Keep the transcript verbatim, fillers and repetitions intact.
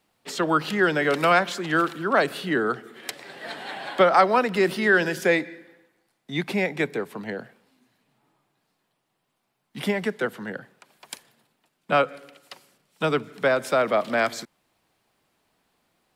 So we're here, and they go, no, actually, you're, you're right here. But I want to get here, and they say, you can't get there from here. You can't get there from here. Now, another bad side about maps